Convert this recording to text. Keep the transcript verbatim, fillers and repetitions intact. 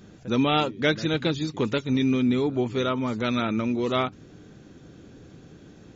zama gaksi na kan Swiss contact ninno ne o bo fera magana nangora